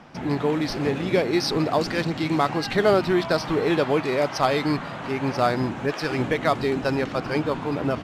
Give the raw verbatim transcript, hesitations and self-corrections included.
Goalies in der Liga ist und ausgerechnet gegen Markus Keller natürlich das Duell, da wollte er zeigen gegen seinen letztjährigen Backup, den dann ja verdrängt aufgrund einer